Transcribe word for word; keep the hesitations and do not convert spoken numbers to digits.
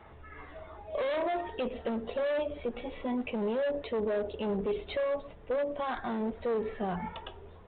All of its employed citizens commute to work in Bistro Spupa and Stuvsa.